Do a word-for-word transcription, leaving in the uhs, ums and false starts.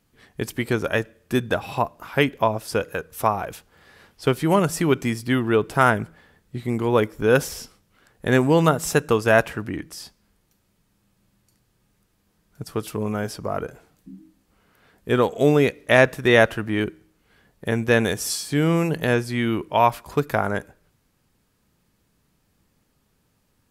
It's because I did the height offset at five. So if you want to see what these do real time, you can go like this, and it will not set those attributes. That's what's really nice about it. It'll only add to the attribute, and then as soon as you off click on it,